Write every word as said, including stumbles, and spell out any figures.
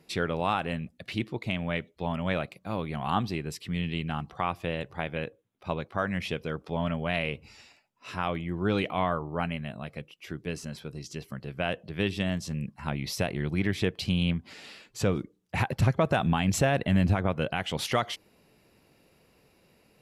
shared a lot, and people came away blown away. Like, oh, you know, O M S I, this community nonprofit, private public partnership, they're blown away how you really are running it like a true business with these different div- divisions and how you set your leadership team. So ha- talk about that mindset, and then talk about the actual structure.